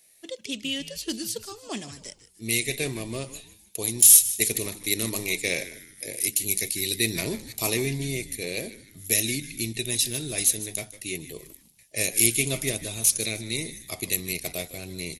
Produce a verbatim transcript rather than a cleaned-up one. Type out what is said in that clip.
ඔබට තිබිය යුතු සුදුසුකම් මොනවද? මේකට මම පොයින්ට්ස් දෙක තුනක් තියෙනවා මම ඒක එකින් එක කියලා දෙන්නම්. පළවෙනි එක valid international license එකක් තියෙන්න ඕන. ඒකෙන් අපි අදහස් කරන්නේ අපි දැන් මේ කතා කරන්නේ